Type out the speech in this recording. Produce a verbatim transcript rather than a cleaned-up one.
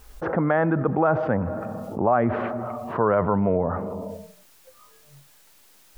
commanded the blessing, life forevermore.